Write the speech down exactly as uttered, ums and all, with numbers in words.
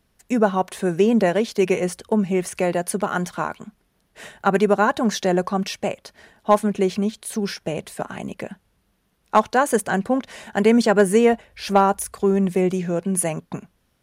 überhaupt für wen der Richtige ist, um Hilfsgelder zu beantragen. Aber die Beratungsstelle kommt spät, hoffentlich nicht zu spät für einige. Auch das ist ein Punkt, an dem ich aber sehe, Schwarz-Grün will die Hürden senken.